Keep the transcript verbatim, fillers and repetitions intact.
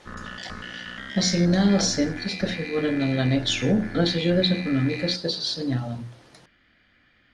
Assignar als centres que figuren en l'annex u les ajudes econòmiques que s'assenyalen.